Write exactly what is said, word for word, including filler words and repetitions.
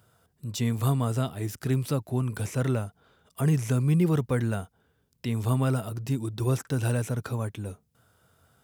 जेव्हा माझा आईस्क्रीमचा कोन घसरला आणि जमिनीवर पडला तेव्हा मला अगदी उद्ध्वस्त झाल्यासारखं वाटलं.